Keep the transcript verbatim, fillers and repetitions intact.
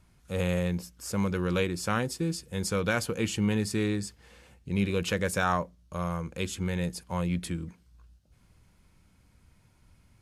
and some of the related sciences. And so that's what H two Minutes is. You need to go check us out, um, H two Minutes on YouTube.